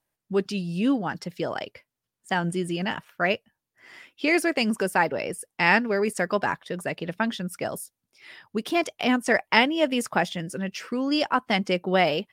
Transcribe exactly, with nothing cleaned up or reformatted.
What do you want to feel like? Sounds easy enough, right? Here's where things go sideways and where we circle back to executive function skills. We can't answer any of these questions in a truly authentic way